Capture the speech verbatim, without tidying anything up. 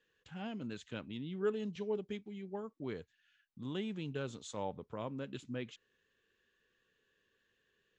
time in this company and you really enjoy the people you work with. Leaving doesn't solve the problem. That just makes